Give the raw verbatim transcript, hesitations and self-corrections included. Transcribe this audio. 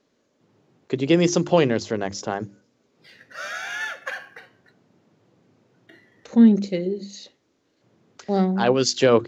Could you give me some pointers for next time? Pointers? Well, I was joking.